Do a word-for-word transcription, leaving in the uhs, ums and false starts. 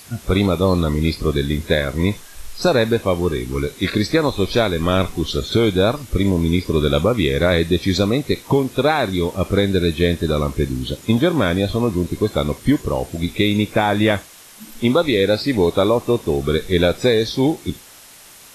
prima donna ministro degli interni, sarebbe favorevole. Il cristiano sociale Markus Söder, primo ministro della Baviera, è decisamente contrario a prendere gente da Lampedusa. In Germania sono giunti quest'anno più profughi che in Italia. In Baviera si vota l'otto ottobre e la C S U,